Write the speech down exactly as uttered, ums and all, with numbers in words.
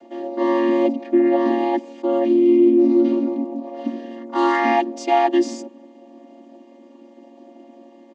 I'd cry for you. I'd tear the